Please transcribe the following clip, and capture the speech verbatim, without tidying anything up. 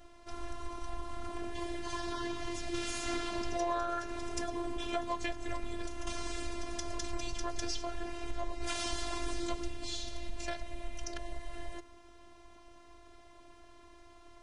Or you don't okay, we don't need it. We need to run this fire. Okay.